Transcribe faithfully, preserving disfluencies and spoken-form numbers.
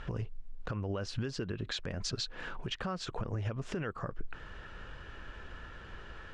come the less visited expanses, which consequently have a thinner carpet.